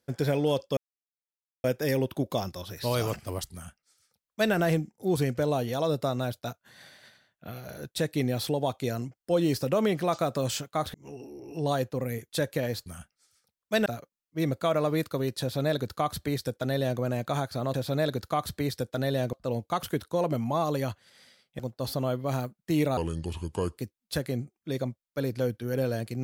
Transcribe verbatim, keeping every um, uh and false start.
sen luotto, että ei ollut kukaan tosissaan. Toivottavasti näin. Mennään näihin uusiin pelaajiin. Aloitetaan näistä äh, Tšekin ja Slovakian pojista. Dominik Lakatos, kaksi laituri Tšekeistä. Mennään viime kaudella Vitkovicessa neljäkymmentäkaksi pistettä neljäkymmentäkahdeksan otteessa, neljäkymmentäkaksi pistettä neljäkymmentä, kaksikymmentäkolme maalia. Ja kun tuossa noin vähän tiirailin, koska kaikki Tšekin liigan pelit löytyy edelleenkin